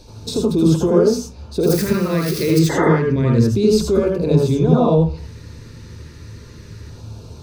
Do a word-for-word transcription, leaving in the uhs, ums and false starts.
of two squares. So it's kind of like a squared minus b squared, and as you know,